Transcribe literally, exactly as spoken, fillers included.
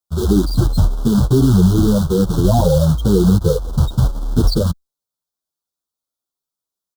releases, including the new one for every hour on Telemundo. It's a